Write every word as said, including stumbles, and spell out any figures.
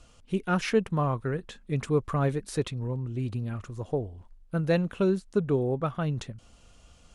He ushered Margaret into a private sitting-room leading out of the hall, and then closed the door behind him.